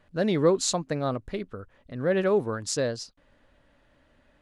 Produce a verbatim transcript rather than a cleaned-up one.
Then he wrote something on a paper and read it over and says,